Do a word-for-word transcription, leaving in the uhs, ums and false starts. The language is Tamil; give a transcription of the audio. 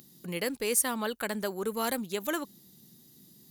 உன்னிடம் பேசாமல் கடந்த ஒரு வாரம் எவ்வளவு